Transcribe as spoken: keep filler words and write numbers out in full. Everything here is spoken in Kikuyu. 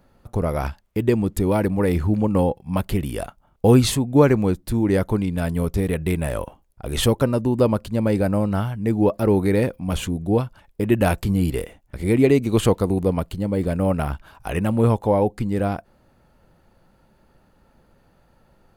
kũraga ĩndĩ mũtĩ warĩ mũraihu mũno makĩria. O icungwa rĩmwe tu rĩa kũnina nyota ĩrĩa ndĩnayo. Agĩcoka na thutha makinya maiganona nĩguo arũgĩre macungwa ĩndĩ ndakinyĩire. Akĩgeria rĩngĩ gũcoka thutha makinya maiganona arĩ na mwĩhoko wa gũkinyĩra